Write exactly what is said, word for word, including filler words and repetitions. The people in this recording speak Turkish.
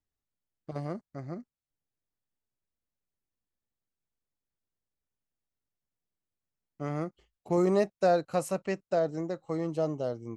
Aha, aha. Aha. Koyun et der, kasap et derdinde, koyun can derdinde.